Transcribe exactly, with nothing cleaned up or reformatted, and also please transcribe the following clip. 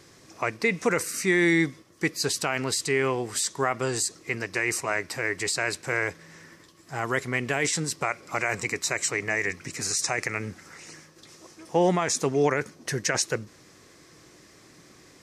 I did put a few bits of stainless steel scrubbers in the D-flag too, just as per uh, recommendations, but I don't think it's actually needed because it's taken an, almost the water to just a